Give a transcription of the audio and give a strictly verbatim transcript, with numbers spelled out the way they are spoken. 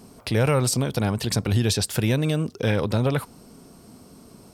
rörelserna utan även till exempel Hyresgästföreningen och den relationen